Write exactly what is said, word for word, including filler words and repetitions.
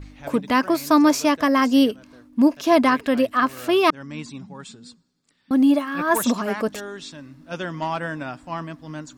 खुट्टाको समस्याका लागि मुख्य डाक्टरले आफै म निराश भएको थिएँ।